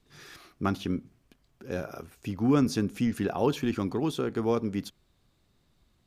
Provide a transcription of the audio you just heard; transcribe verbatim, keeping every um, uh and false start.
Manche äh, Figuren sind viel, viel ausführlicher und größer geworden, wie